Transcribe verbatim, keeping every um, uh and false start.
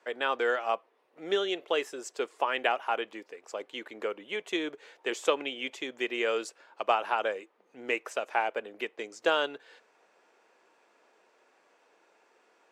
Right now, there are a million places to find out how to do things. Like, you can go to YouTube. There's so many YouTube videos about how to make stuff happen and get things done.